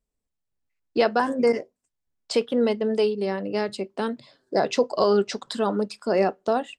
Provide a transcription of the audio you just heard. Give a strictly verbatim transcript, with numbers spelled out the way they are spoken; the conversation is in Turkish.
Ya ben de çekinmedim değil yani gerçekten. Ya çok ağır, çok travmatik hayatlar.